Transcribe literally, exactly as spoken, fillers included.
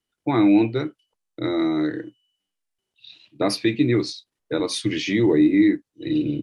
com a onda uh, das fake news. Ela surgiu aí em